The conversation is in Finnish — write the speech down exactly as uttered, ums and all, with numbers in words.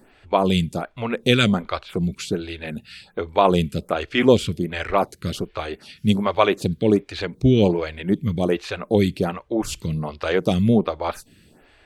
valinta, mun elämänkatsomuksellinen valinta tai filosofinen ratkaisu, tai niin kuin mä valitsen poliittisen puolueen, niin nyt mä valitsen oikean uskonnon tai jotain muuta vasta.